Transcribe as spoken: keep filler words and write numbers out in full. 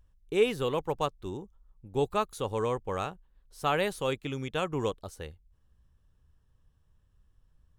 এই জলপ্ৰপাতটো গোকাক চহৰৰ পৰা চাৰে ছয় কিলোমিটাৰ দূৰত আছে।